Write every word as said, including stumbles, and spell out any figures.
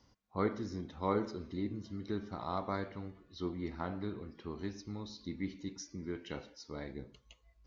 Heute sind Holz- und Lebensmittelverarbeitung sowie Handel und Tourismus die wichtigsten Wirtschaftszweige.